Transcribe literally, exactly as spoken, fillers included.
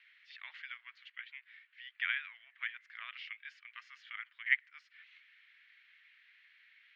sich auch viel darüber zu sprechen, wie geil Europa jetzt gerade schon ist und was das für ein Projekt ist.